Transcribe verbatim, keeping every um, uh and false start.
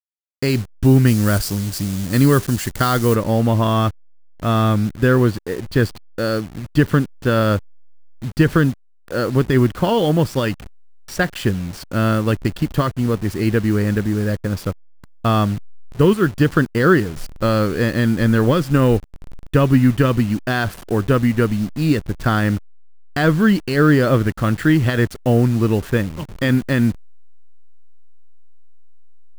a booming wrestling scene. Anywhere from Chicago to Omaha, um, there was just uh, different, uh, different, uh, what they would call almost like sections. Uh, like they keep talking about this A W A, N W A, that kind of stuff. Um, those are different areas, uh, and and there was no W W F or W W E at the time. Every area of the country had its own little thing, and and